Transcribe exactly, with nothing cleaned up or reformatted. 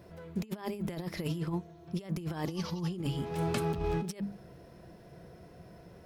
दीवारें दरख रही हो या दीवारें हो ही नहीं। जब